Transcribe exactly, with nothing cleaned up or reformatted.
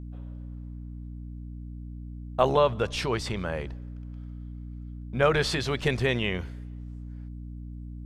I love the choice he made. Notice as we continue,